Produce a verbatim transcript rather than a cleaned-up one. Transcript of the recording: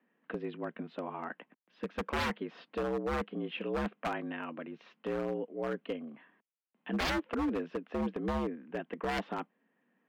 because he's working so hard. Six o'clock, he's still working. He should have left by now, but he's still working. And all through this, it seems to me that the grasshopper